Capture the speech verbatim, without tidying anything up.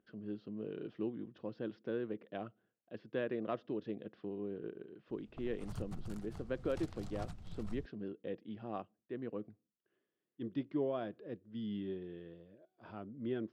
virksomhed, som øh, Floby jo trods alt stadigvæk er. Altså der er det en ret stor ting at få, øh, få IKEA ind som, som investor. Hvad gør det for jer som virksomhed, at I har dem i ryggen? Jamen det gjorde, at, at vi øh, har mere end